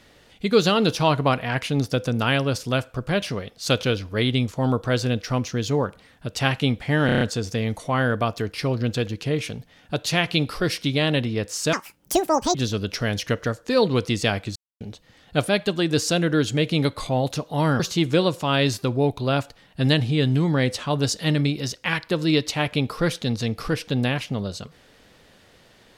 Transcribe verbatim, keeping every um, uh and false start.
He goes on to talk about actions that the nihilist left perpetuate, such as raiding former President Trump's resort, attacking parents as they inquire about their children's education, attacking Christianity itself. Two full pages of the transcript are filled with these accusations. Effectively, the senator is making a call to arms. First, he vilifies the woke left, and then he enumerates how this enemy is actively attacking Christians and Christian nationalism.